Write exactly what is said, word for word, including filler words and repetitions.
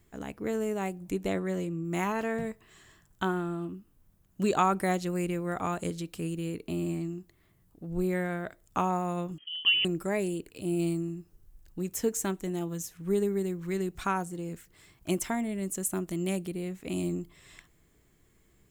Like, really? Like, did that really matter? Um, we all graduated. We're all educated, and we're all great. And we took something that was really, really, really positive and turned it into something negative. And